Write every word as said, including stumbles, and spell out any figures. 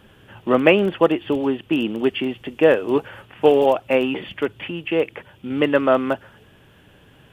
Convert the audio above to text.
remains what it's always been, which is to go for a strategic minimum